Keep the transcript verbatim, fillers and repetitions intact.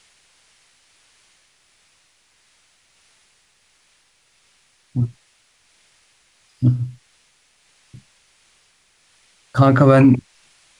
Kanka ben